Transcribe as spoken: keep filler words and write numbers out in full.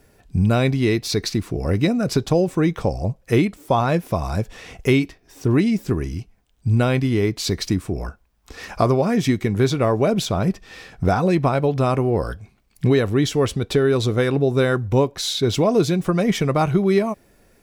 nine eight six four. Again, that's a toll-free call, eight five five, eight three three, nine eight six four. Otherwise, you can visit our website, valley bible dot org. We have resource materials available there, books, as well as information about who we are.